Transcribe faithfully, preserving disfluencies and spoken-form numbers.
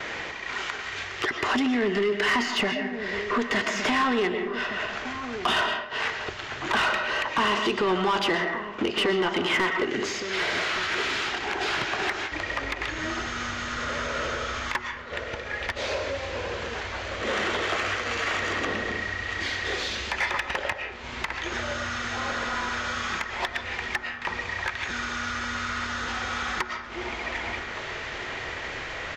They're putting her in the new pasture with that stallion. I have to go and watch her, make sure nothing happens.